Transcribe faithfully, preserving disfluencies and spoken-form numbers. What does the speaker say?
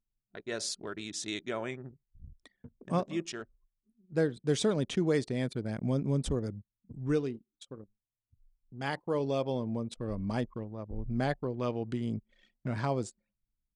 I guess, where do you see it going in well, the future? There's there's certainly two ways to answer that. One one sort of a really sort of macro level and one sort of a micro level. Macro level being, you know, how is